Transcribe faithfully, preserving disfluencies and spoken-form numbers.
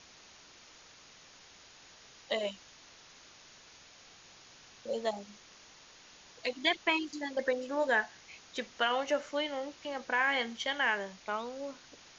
É, verdade. É que depende, né? Depende do lugar. Tipo, pra onde eu fui não tinha praia, não tinha nada. Então